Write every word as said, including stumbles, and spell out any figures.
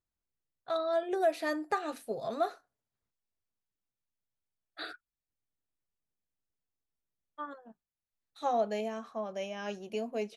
呃，乐山大佛吗？啊，好的呀，好的呀，一定会去。